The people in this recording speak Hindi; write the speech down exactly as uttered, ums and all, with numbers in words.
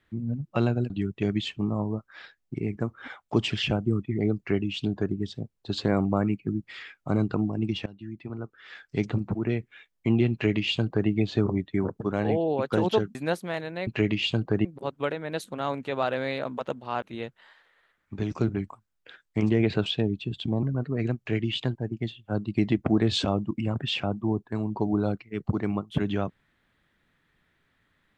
अलग अलग जो होती है, अभी सुना होगा, ये एकदम कुछ शादी होती है एकदम ट्रेडिशनल तरीके से, जैसे अंबानी की भी, अनंत अंबानी की शादी हुई थी, मतलब एकदम पूरे इंडियन ट्रेडिशनल तरीके से हुई थी, वो पुराने ओ अच्छा, वो तो कल्चर बिजनेसमैन है ना एक, ट्रेडिशनल तरीके। बहुत बड़े, मैंने सुना उनके बारे में, अब मतलब भारतीय है। बिल्कुल बिल्कुल, इंडिया के सबसे रिचेस्ट मैन ने मतलब एकदम ट्रेडिशनल तरीके से शादी की थी, पूरे साधु यहाँ पे साधु होते हैं, उनको बुला के पूरे मंत्र जाप